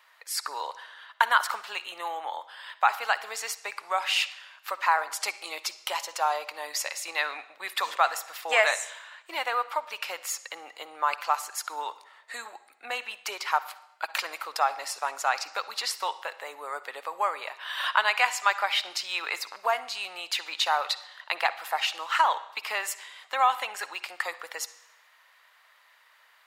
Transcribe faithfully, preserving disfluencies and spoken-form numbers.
at school. And that's completely normal. But I feel like there is this big rush for parents to, you know, to get a diagnosis. You know, we've talked about this before, yes. that, you know, there were probably kids in, in my class at school who maybe did have a clinical diagnosis of anxiety, but we just thought that they were a bit of a worrier. And I guess my question to you is, when do you need to reach out and get professional help? Because there are things that we can cope with as